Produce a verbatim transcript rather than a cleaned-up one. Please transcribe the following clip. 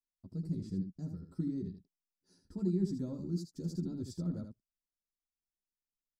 application ever created. Twenty years ago, it was just another startup